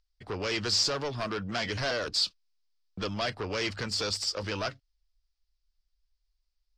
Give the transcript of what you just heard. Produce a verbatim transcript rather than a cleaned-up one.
Microwave is several hundred megahertz. The microwave consists of electric